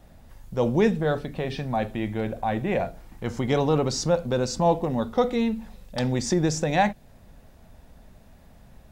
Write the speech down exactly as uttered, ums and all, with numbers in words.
The with verification might be a good idea. If we get a little bit of smoke when we're cooking and we see this thing act